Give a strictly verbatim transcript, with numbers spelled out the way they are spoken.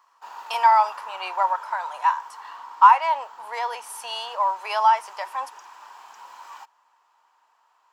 in our own community where we're currently at. I didn't really see or realize a difference